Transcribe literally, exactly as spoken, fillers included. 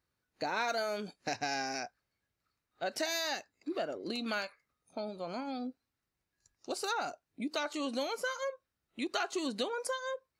Got him. Attack. You better leave my clones alone. What's up? You thought you was doing something? You thought you was doing something?